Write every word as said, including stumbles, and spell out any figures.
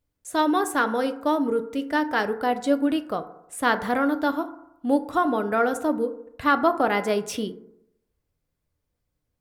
ସମସାମୟିକ ମୃତ୍ତିକା କାରୁକାର୍ଯ୍ୟଗୁଡ଼ିକ ସାଧାରଣତଃ ମୁଖମଣ୍ଡଳ ସବୁ ଠାବ କରାଯାଇଛି ।